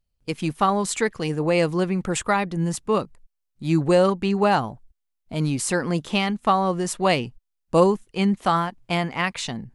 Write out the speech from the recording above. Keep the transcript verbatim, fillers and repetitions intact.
If you follow strictly the way of living prescribed in this book, you will be well, and you certainly can follow this way, both in thought and action.